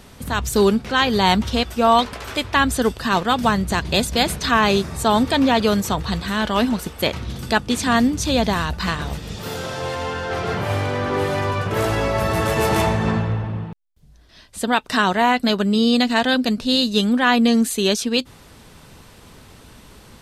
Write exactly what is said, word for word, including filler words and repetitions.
สาบสูญใกล้แหลมเคปยอร์กติดตามสรุปข่าวรอบวันจาก เอส บี เอส ไทยสองกันยายนสองพันห้าร้อยหกสิบเจ็ดกับดิฉันชยดาพาวสำหรับข่าวแรกในวันนี้นะคะเริ่มกันที่หญิงรายหนึ่งเสียชีวิต